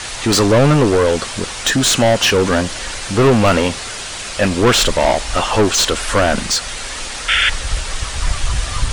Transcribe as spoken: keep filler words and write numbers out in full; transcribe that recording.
He was alone in the world with two small children, little money, and worst of all, a host of friends.